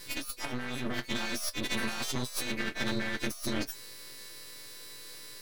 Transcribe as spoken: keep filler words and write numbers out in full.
is formally recognized an international standard and American standard.